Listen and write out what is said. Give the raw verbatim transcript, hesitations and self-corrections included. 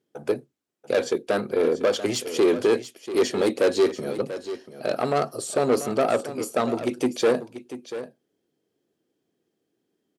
Gerçekten e, başka hiçbir şehirde yaşamayı tercih etmiyordum. E, ama sonrasında artık İstanbul gittikçe